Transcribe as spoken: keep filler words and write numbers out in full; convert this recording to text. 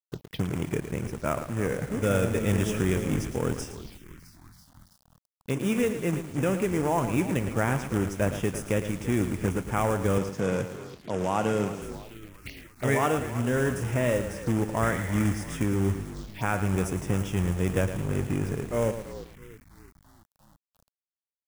too many good things about the, the, the industry of esports. And even, in, don't get me wrong, even in grassroots, that shit's sketchy too, because the power goes to a lot of, a I mean, lot of nerds' heads who aren't used to having this attention, and they definitely abuse it. Oh.